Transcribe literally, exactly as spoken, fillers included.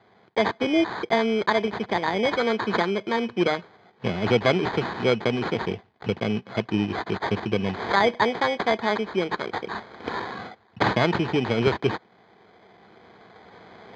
Das bin ich ähm, allerdings nicht alleine, sondern zusammen mit meinem Bruder. Ja, also dann ist das, ja, dann ist das so. Ja, dann habt ihr das, das übernommen. Seit Anfang zwanzig vierundzwanzig. zwanzig vierundzwanzig, das